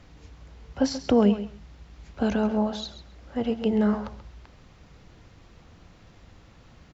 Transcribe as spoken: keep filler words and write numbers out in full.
постой паровоз оригинал